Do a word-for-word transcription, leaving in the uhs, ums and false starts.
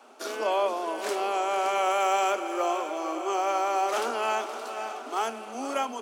خواهر را من مورم